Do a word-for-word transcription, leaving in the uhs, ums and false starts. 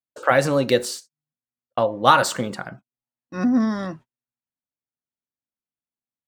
surprisingly gets a lot of screen time. Mm-hmm.